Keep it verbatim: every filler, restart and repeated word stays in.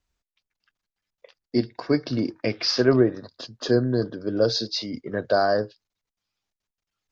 It quickly accelerated to terminal velocity in a dive.